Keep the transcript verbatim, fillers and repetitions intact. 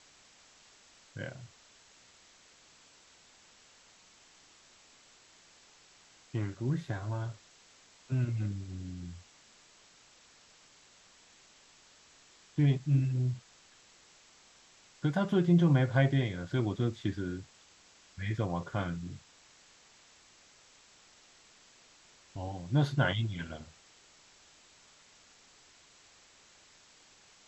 对啊，蝙蝠侠吗？嗯，对，嗯，可是他最近就没拍电影了，所以我就其实没怎么看。哦，那是哪一年了？